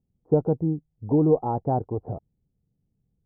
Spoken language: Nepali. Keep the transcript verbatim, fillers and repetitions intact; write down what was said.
चकटी गोलो आकारको छ।